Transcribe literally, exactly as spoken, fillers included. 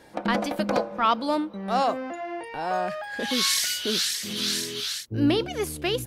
A difficult problem? Oh, uh... maybe the space